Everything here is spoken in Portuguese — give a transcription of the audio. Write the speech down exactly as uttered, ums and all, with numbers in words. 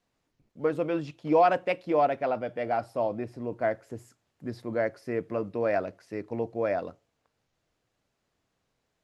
mais ou menos de que hora até que hora que ela vai pegar sol nesse lugar que você, nesse lugar que você plantou ela, que você colocou ela?